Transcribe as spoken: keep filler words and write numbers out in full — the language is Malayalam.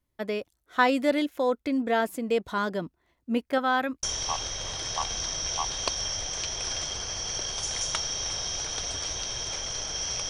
കൂടാതെ, ഹൈദറിൽ ഫോർട്ടിൻബ്രാസിന്റെ ഭാഗം മിക്കവാറും